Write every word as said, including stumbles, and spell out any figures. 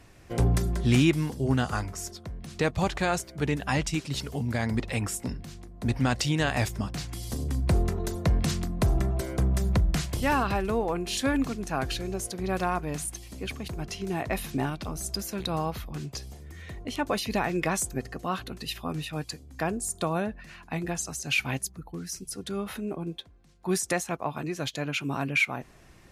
Leben ohne Angst. Der Podcast über den alltäglichen Umgang mit Ängsten. Mit Martina Effmatt. Ja, hallo und schönen guten Tag. Schön, dass du wieder da bist. Hier spricht Martina Effmatt aus Düsseldorf und ich habe euch wieder einen Gast mitgebracht und ich freue mich heute ganz doll, einen Gast aus der Schweiz begrüßen zu dürfen und grüße deshalb auch an dieser Stelle schon mal alle Schweiz.